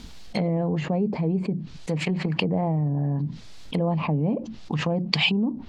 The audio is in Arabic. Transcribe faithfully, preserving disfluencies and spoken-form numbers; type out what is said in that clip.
آه، وشوية هريسة فلفل كده، اللي هو الحراق، وشوية طحينة،